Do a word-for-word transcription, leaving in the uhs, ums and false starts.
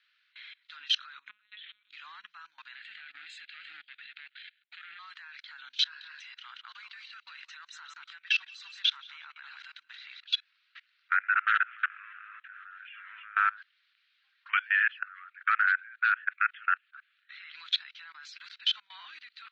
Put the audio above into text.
دانشگاه علوم ایران و معاونت درمان ستاد مقابله با کرونا در کلان شهر تهران. آقای دکتر با احترام سلام میگم به شما. صبح شنبه اول هفته‌تون بخیر. متشکرم از لطف شما. آقای دکتر